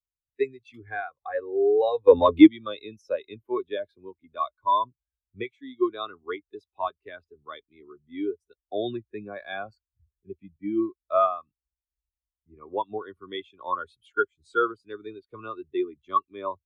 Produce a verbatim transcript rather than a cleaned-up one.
thing that you have. I love them. I'll give you my insight. Info at jackson wilkie dot com. Make sure you go down and rate this podcast and write me a review. It's the only thing I ask. And if you do, um, you know, want more information on our subscription service and everything that's coming out, the daily junk mail,